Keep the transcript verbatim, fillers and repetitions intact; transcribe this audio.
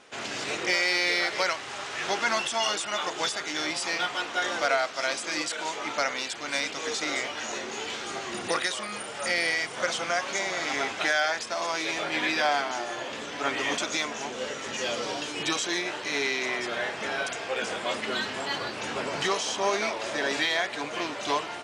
Eh, bueno, Pop en ocho es una propuesta que yo hice para, para este disco y para mi disco inédito que sigue, porque es un eh, personaje que ha estado ahí en mi vida durante mucho tiempo. Yo soy eh, yo soy de la idea que un productor